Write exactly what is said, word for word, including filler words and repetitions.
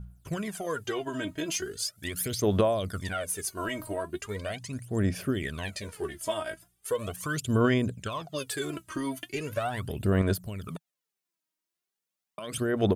twenty-four Doberman Pinschers, the official dog of the United States Marine Corps between nineteen forty-three and nineteen forty-five, from the first Marine dog platoon, proved invaluable during this point of the battle. Dogs were able to